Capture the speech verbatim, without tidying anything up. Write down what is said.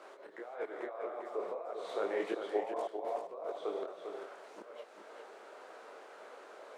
The guy that got off the bus and he just walked off the bus and